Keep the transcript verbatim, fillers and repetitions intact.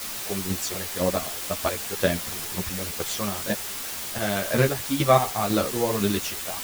convinzione che ho da, da parecchio tempo, un'opinione personale, eh, relativa al ruolo delle città.